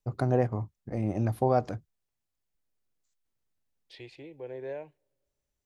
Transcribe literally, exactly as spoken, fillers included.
los cangrejos, en, en la fogata. Sí, sí, buena idea.